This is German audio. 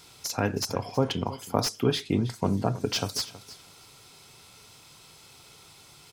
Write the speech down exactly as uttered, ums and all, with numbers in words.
Zeil ist auch heute noch fast durchgehend von Landwirtschaft.